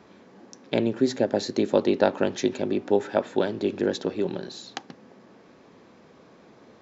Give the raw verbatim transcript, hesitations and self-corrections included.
an increased capacity for data crunching can be both helpful and dangerous to humans